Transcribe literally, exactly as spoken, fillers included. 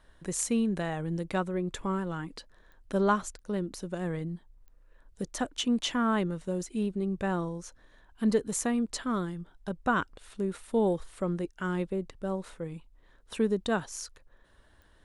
The scene there in the gathering twilight, the last glimpse of Erin, the touching chime of those evening bells, and at the same time a bat flew forth from the ivied belfry, through the dusk.